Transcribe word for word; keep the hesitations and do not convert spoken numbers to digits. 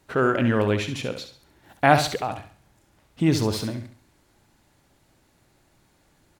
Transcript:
occur in your relationships. Ask God. He is listening.